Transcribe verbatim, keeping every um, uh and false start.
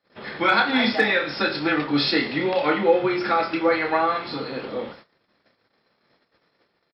Well, how do you stay in such lyrical shape? You are you always constantly writing rhymes? Or, or?